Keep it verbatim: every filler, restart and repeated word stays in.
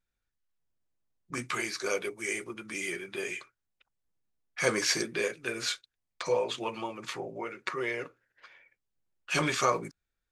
We praise God that we're able to be here today. Having said that, let us pause one moment for a word of prayer. Heavenly Father, we